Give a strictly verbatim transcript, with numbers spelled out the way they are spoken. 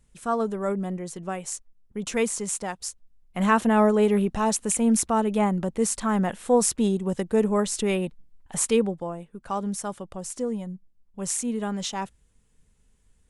He followed the road mender's advice, retraced his steps, and half an hour later he passed the same spot again, but this time at full speed with a good horse to aid. A stable boy, who called himself a postilion, was seated on the shaft.